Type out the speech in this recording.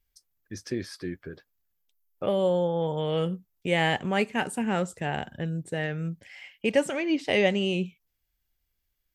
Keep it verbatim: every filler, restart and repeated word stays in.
He's too stupid. Oh, yeah. My cat's a house cat, and um, he doesn't really show any